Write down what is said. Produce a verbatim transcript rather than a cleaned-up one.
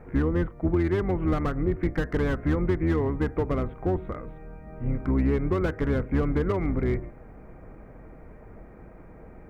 descubriremos la magnífica creación de Dios de todas las cosas, incluyendo la creación del hombre,